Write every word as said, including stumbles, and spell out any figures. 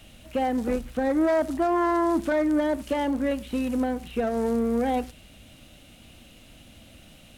Cam Creek, further up go, further up Cam Creek, see the monk show wreck.